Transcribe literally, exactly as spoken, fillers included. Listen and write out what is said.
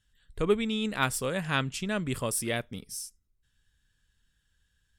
تا ببینی این عصای همچین هم بی‌خاصیت نیست.